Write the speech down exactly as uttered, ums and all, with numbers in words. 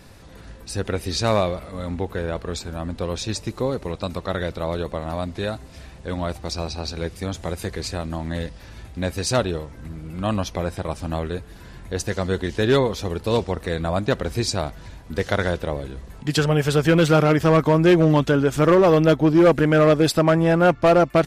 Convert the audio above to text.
Se precisaba un buque de aprovisionamento logístico e, polo tanto, carga de traballo para Navantia, e unha vez pasadas as eleccións parece que xa non é necesario. Non nos parece razonable este cambio de criterio, sobre todo porque Navantia precisa de carga de trabajo. Dichas manifestaciones las realizaba Conde en un hotel de Ferrol, a donde acudió a primera hora de esta mañana para participar